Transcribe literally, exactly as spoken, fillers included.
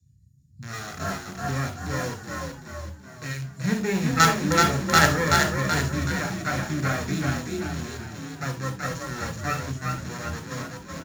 Yeah, so and him being not not not real, because he got type two diabetes, high blood pressure, heart disease, whatever.